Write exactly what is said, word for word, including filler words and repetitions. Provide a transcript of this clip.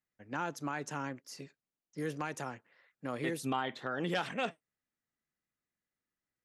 now it's my time to. Here's my time. No, here's it's my turn. Yeah.